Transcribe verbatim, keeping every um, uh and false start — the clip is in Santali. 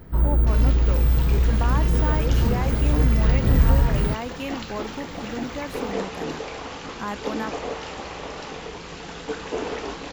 ᱠᱚ ᱦᱚᱱᱚᱛ ᱫᱚ ᱵᱟᱨ ᱥᱟᱭ ᱮᱭᱟᱭ ᱜᱮᱞ ᱢᱚᱲᱮ ᱴᱩᱰᱟᱹᱜ ᱮᱭᱟᱭ ᱜᱮᱞ ᱵᱚᱨᱜᱚ ᱠᱤᱞᱳᱢᱤᱴᱟᱨ ᱥᱩᱢᱩᱝ ᱠᱟᱱᱟ ᱟᱨ ᱚᱱᱟ